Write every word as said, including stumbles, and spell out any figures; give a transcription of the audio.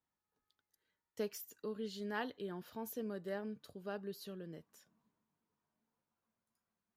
Texte original et en français moderne trouvable sur le net.